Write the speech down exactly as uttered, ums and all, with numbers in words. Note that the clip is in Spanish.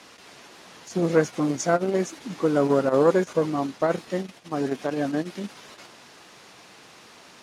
Sus responsables y colaboradores forman parte, mayoritariamente,